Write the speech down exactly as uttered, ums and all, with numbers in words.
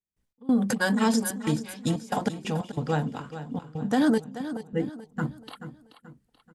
嗯，可能他是自己营销的一种手段吧。嗯，但是呢，但是呢，的影响。